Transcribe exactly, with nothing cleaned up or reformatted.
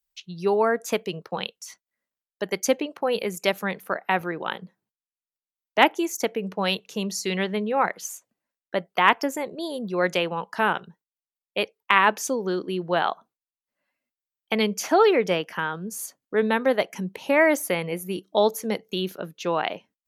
your tipping point, but the tipping point is different for everyone. Becky's tipping point came sooner than yours, but that doesn't mean your day won't come. It absolutely will. And until your day comes, remember that comparison is the ultimate thief of joy.